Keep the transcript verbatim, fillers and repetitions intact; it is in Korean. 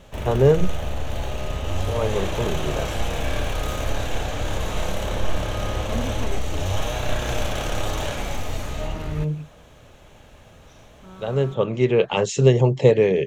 하는 생활용품입니다. 음, 나는 전기를 안 쓰는 형태를